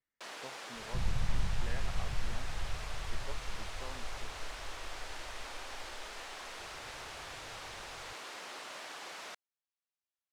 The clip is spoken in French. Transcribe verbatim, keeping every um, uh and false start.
Porte une robe gris clair à blanc et porte des cornes courtes.